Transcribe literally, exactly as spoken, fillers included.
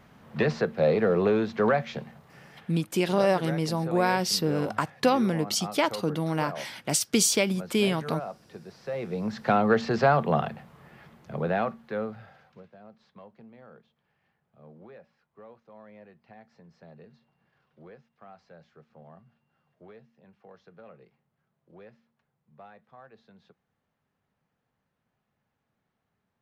dissipate or lose direction. Mes terreurs et mes angoisses euh, à Tom, le psychiatre, dont la, la spécialité en tant que...